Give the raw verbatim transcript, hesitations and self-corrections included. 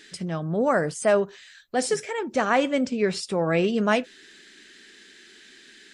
to know more. So let's just kind of dive into your story. You might